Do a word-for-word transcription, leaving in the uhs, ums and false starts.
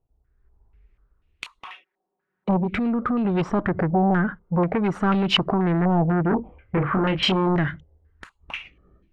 Ebitundutundu bisatu ku bina bw'okubisaamu kikumi mu bibiri bifuna kyenda.